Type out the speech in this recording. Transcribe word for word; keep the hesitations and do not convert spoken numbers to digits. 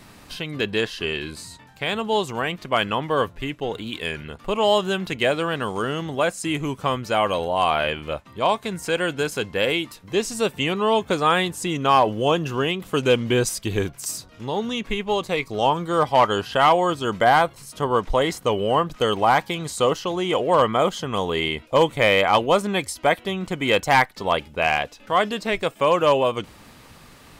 Washing the dishes. Cannibals ranked by number of people eaten. Put all of them together in a room, let's see who comes out alive. Y'all consider this a date? This is a funeral cause I ain't seen not one drink for them biscuits. Lonely people take longer, hotter showers or baths to replace the warmth they're lacking socially or emotionally. Okay, I wasn't expecting to be attacked like that. Tried to take a photo of a